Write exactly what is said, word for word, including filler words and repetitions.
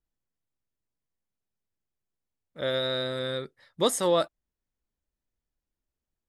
أه بص هو